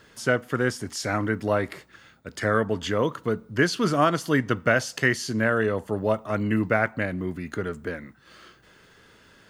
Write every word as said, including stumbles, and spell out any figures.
Except for this, it sounded like a terrible joke, but this was honestly the best case scenario for what a new Batman movie could have been.